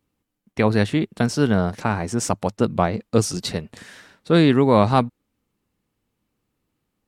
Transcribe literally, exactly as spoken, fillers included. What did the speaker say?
掉下去，但是呢，它还是 supported by 二十千，所以如果它